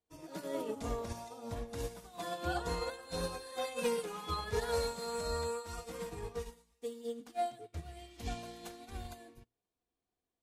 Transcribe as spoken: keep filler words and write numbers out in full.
tiền